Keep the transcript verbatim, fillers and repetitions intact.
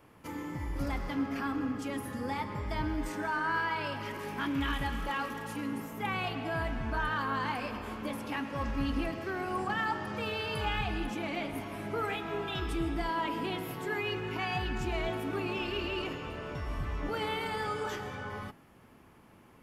Let them come, just let them try. I'm not about to say goodbye. This camp will be here throughout the ages, written into the history pages. We will